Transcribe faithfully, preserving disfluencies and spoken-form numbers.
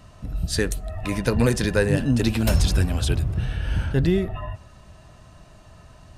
Sip, kita mulai ceritanya. Mm-hmm. Jadi gimana ceritanya Mas Dodit? Jadi